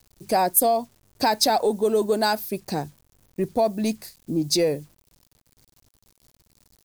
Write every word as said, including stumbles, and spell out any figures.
nke atọ kacha ogologo n'Afrịka, Republic Niger.